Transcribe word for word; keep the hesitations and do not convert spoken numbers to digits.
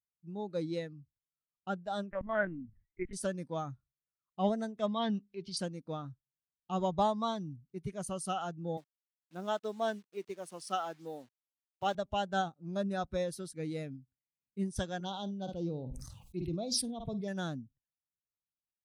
mo gayem. Addaan ka man, iti sanikwa. Awanan ka man, iti sanikwa. Ababa man, iti kasasaad mo. Nangato man, iti kasasaad mo. Pada-pada, nga ni Apesos gayem. Insaganaan na tayo. Iti may nga pagyanan.